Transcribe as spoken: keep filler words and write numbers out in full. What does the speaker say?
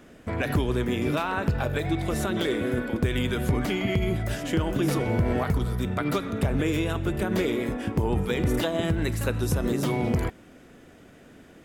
La cour des miracles avec d'autres cinglés pour délit de folie. Je suis en prison à cause des pacottes calmées, un peu camées. Mauvaise graine extraite de sa maison.